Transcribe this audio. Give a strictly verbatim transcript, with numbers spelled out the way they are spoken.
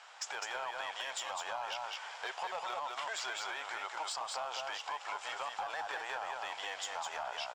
extérieur des liens du mariage est probablement plus élevé que le pourcentage des couples vivant à l'intérieur des liens du mariage.